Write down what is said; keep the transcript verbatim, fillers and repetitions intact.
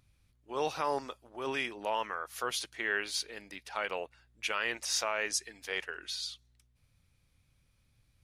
Wilhelm "Willy" Laumer first appears in the title "Giant Size Invaders".